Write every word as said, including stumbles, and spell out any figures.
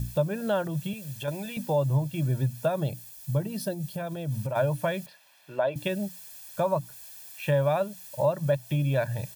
तमिलनाडु की जंगली पौधों की विविधता में बड़ी संख्या में ब्रायोफाइट, लाइकेन, कवक, शैवाल और बैक्टीरिया हैं।